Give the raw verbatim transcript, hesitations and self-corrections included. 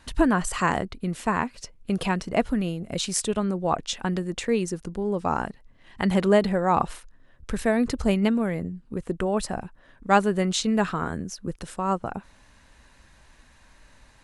Toponas had, in fact, encountered Eponine as she stood on the watch under the trees of the boulevard, and had led her off, preferring to play Nemorin with the daughter rather than Schinderhannes with the father.